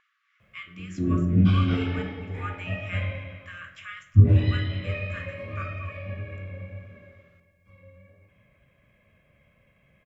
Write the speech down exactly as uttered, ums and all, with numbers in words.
And this was uh, even before they had the chance to even enter the bungalow.